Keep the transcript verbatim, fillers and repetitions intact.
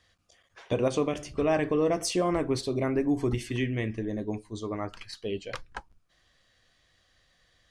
Per la sua particolare colorazione, questo grande gufo difficilmente viene confuso con altre specie.